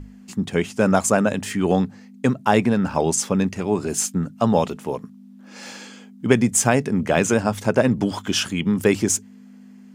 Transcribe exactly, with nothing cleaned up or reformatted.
Töchter nach seiner Entführung im eigenen Haus von den Terroristen ermordet wurden. Über die Zeit in Geiselhaft hat er ein Buch geschrieben, welches